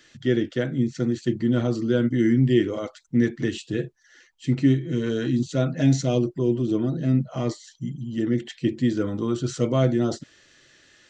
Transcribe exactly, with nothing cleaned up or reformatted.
gereken, insanı işte güne hazırlayan bir öğün değil. O artık netleşti. Çünkü e, insan en sağlıklı olduğu zaman, en az yemek tükettiği zaman. Dolayısıyla sabahleyin aslında